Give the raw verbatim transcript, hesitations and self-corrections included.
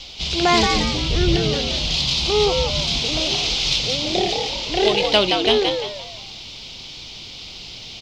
Ahorita, ahorita.